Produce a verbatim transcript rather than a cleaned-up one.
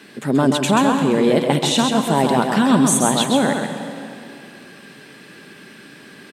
per month trial period at shopify dot com slash work.